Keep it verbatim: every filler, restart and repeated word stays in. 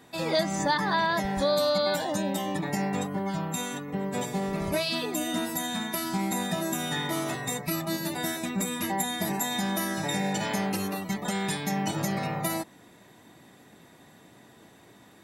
Yes, I thought free.